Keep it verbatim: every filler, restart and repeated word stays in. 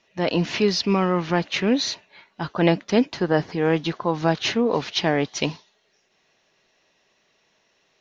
The infused moral virtues are connected to the theological virtue of charity.